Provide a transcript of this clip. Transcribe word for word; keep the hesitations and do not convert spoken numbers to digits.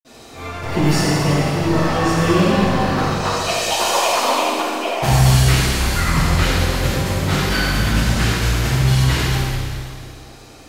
Can you say thank you while I was waiting?